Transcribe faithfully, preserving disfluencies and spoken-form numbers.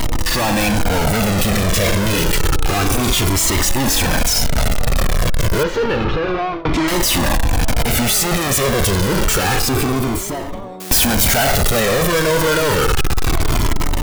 strumming or rhythm-keeping technique on each of the six instruments. Listen and play along with your instrument. If your student is able to loop tracks, you can even set the instrument's track to play over and over and over.